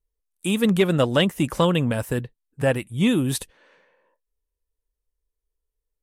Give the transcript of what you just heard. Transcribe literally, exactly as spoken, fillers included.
even given the lengthy cloning method that it used,